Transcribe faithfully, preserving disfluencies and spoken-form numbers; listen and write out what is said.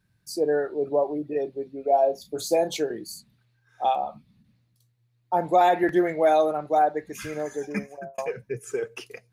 consider with what we did with you guys for centuries. Um, I'm glad you're doing well, and I'm glad the casinos are doing well. It's okay.